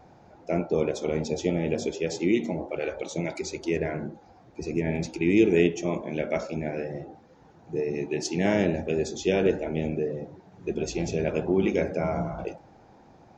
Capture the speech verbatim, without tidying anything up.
tanto las organizaciones de la sociedad civil como para las personas que se quieran, que se quieran inscribir. De hecho, en la página de, de, del SINAE, en las redes sociales, también de, de Presidencia de la República, está